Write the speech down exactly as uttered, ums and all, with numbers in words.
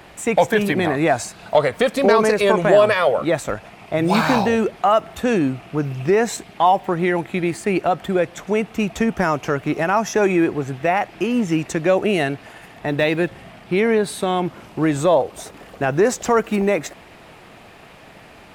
sixty minutes, yes. Okay, fifty mounts in one hour. Yes, sir. And wow. you can do up to, with this offer here on Q V C, up to a twenty-two pound turkey. And I'll show you it was that easy to go in. And David, here is some results. Now this turkey next